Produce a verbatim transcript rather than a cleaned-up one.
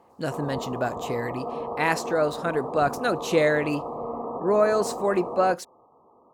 Nothing mentioned about charity. Astros, one hundred bucks. No charity. Royals, forty bucks.